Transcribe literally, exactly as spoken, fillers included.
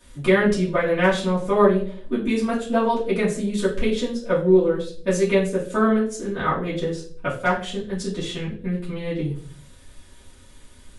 guaranteed by the national authority, would be as much leveled against the usurpations of rulers as against the firmaments and outrages of faction and sedition in the community.